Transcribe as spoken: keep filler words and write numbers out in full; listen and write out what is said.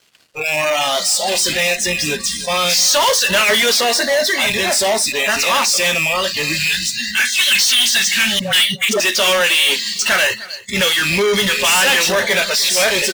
or uh, salsa dancing because it's fun. Salsa? Now, are you a salsa dancer? You I did salsa dancing. That's yeah, awesome. Santa Monica. I feel like salsa is kind of like because it's already it's kind of you know you're moving your body, you're working up a sweat. It's